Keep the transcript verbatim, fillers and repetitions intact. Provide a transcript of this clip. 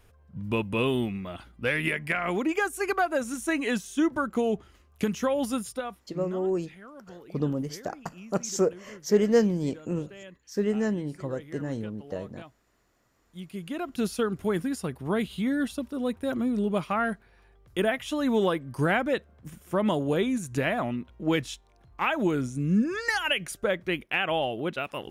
Ba-boom. There you go. What do you guys think about this? This thing is super cool. Controls and stuff. 一番多い子供でした。そ, それなのに、うん、それなのに変わってないよみたいな。You can get up to a certain point. I think it's like right here or something like that, maybe a little bit higher. It actually will like grab it from a ways down, which I was not expecting at all, which I thought was